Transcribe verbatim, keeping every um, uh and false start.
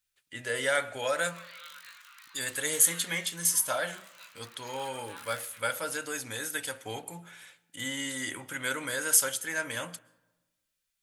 E daí agora, eu entrei recentemente nesse estágio. Eu tô. Vai, vai fazer dois meses daqui a pouco. E o primeiro mês é só de treinamento.